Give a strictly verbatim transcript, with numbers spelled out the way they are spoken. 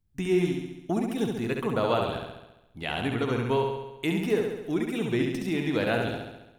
ടിഎയിൽ ഒരിക്കലും തിരക്കുണ്ടാവാറില്ല. ഞാൻ ഇവിടെ വരുമ്പോ എനിക്ക് ഒരിക്കലും വെയിറ്റ് ചെയ്യേണ്ടി വരാറില്ല.